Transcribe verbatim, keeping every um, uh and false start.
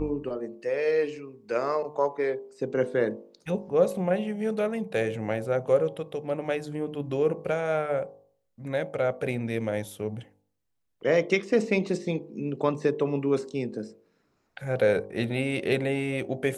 do Alentejo, Dão, qual que você prefere? Eu gosto mais de vinho do Alentejo, mas agora eu tô tomando mais vinho do Douro pra, né, pra aprender mais sobre. É, o que que você sente assim quando você toma um duas quintas? Cara, ele, ele, o perfil